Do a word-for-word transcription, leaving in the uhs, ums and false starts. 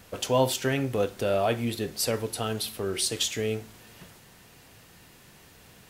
a twelve string, but uh, I've used it several times for six string.